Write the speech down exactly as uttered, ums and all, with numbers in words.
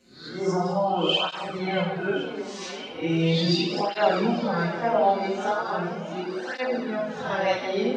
Les enfants partenaires d'eux. Et je suis tombée un jour sur un très grand médecin qui était très bien travaillé.